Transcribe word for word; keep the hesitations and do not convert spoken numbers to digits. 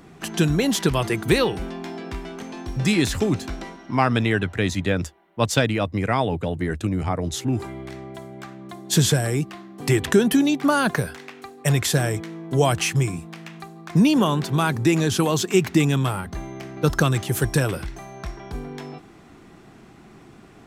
Tenminste wat ik wil. Die is goed. Maar meneer de president, wat zei die admiraal ook alweer toen u haar ontsloeg? Ze zei, dit kunt u niet maken. En ik zei, watch me. Niemand maakt dingen zoals ik dingen maak. Dat kan ik je vertellen.